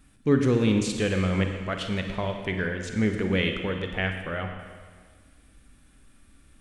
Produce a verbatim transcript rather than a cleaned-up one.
Lord Julian stood a moment, watching the tall figure as it moved away toward the taffrail.